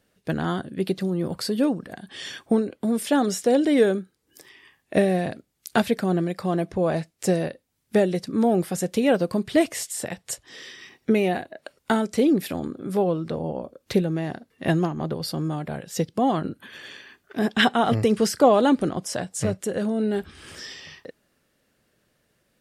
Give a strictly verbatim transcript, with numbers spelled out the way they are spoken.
vilket hon ju också gjorde. Hon, hon framställde ju eh, afrikanamerikaner på ett eh, väldigt mångfacetterat och komplext sätt. Med allting från våld och till och med en mamma då som mördar sitt barn. Allting mm. på skalan på något sätt. Så mm. att hon...